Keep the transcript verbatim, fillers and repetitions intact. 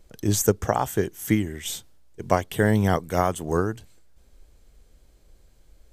is the prophet fears that by carrying out God's word,